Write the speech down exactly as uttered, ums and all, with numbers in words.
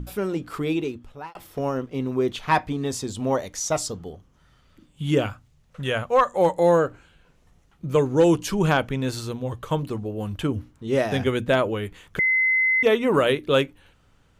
Definitely create a platform in which happiness is more accessible. Yeah, yeah. Or or or the road to happiness is a more comfortable one too. Yeah. Think of it that way. Yeah, you're right. Like,